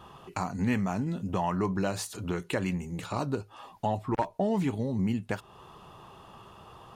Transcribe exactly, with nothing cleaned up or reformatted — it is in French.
à Neman, dans l'oblast de Kaliningrad, emploie environ mille personnes.